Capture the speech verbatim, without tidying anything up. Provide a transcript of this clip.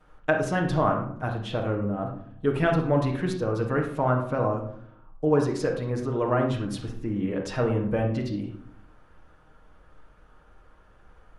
At the same time, added Chateau Renard, your Count of Monte Cristo is a very fine fellow, always accepting his little arrangements with the Italian banditti.